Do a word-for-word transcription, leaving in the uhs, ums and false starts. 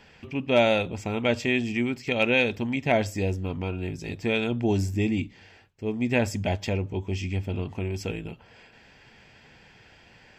بود و مثلا بچه اینجوری بود که آره تو میترسی از من منو نمیزنی، تو یادم بزدلی، تو میترسی بچه رو بکشی که فلان کنی مثلا اینا.